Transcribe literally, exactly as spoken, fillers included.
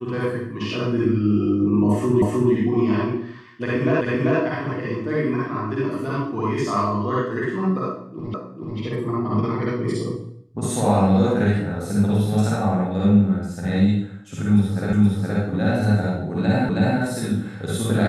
تافه مش قد المفروض المفروض يكون يعني. لكن لا لكن لا احنا كإنتاج ان احنا عندنا افلام كويسه على مدار التاريخ. وانت انت انت شايف ان احنا عندنا حاجات كويسه أوي. بص هو على مدار التاريخ لا، بس انت بص مثلا على رمضان السنه دي، شوف المسلسلات المسلسلات كلها زهقة، كلها كلها نفس الصوت